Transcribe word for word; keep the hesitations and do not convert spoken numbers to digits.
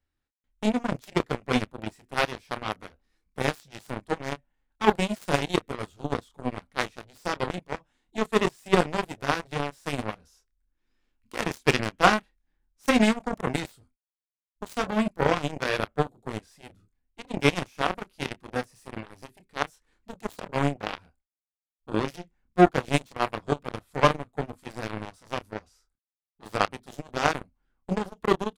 Em uma antiga campanha publicitária chamada Teste de São Tomé, alguém saía pelas ruas com uma caixa de sabão em pó e oferecia a novidade às senhoras. Quer experimentar? Sem nenhum compromisso. O sabão em pó ainda era pouco conhecido e ninguém achava que ele pudesse ser mais eficaz do que o sabão em barra. Hoje, pouca gente lava roupa da forma como fizeram nossas avós. Os hábitos mudaram. O novo produto